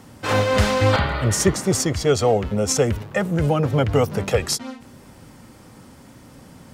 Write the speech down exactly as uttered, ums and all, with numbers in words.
I'm sixty-six years old and I saved every one of my birthday cakes.